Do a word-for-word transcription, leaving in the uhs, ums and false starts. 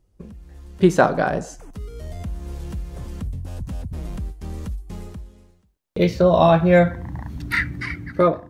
Peace out, guys. It's still all here. Bro.